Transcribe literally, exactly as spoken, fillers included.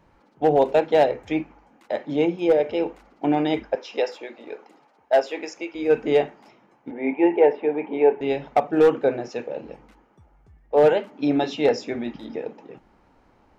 वो होता क्या है, ट्रिक यही है कि उन्होंने एक अच्छी एसईओ की होती है। एसईओ किसकी की होती है, वीडियो की एसईओ भी की होती है अपलोड करने से पहले, और इमेज की एसईओ भी की होती है।